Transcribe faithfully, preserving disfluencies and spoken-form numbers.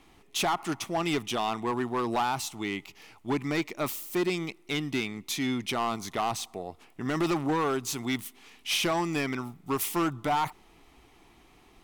chapter twenty of John, where we were last week, would make a fitting ending to John's gospel. Remember the words, and we've shown them and referred back